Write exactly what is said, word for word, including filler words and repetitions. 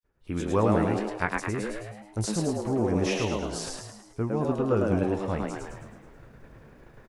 He was well-made, active, and somewhat broad in the shoulders, though rather below the middle height.